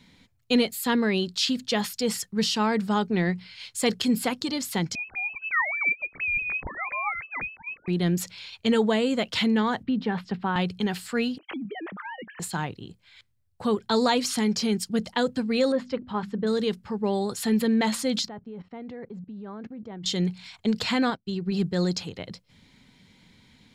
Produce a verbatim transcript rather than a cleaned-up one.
In its summary, Chief Justice Richard Wagner said consecutive sentences freedoms in a way that cannot be justified in a free society. Quote, a life sentence without the realistic possibility of parole sends a message that the offender is beyond redemption and cannot be rehabilitated.